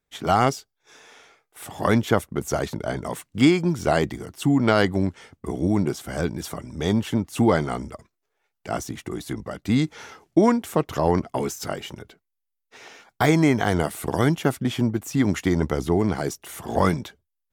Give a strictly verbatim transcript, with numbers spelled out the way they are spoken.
Ich las: Freundschaft bezeichnet ein auf gegenseitiger Zuneigung beruhendes Verhältnis von Menschen zueinander, das sich durch Sympathie und Vertrauen auszeichnet. Eine in einer freundschaftlichen Beziehung stehende Person heißt Freund.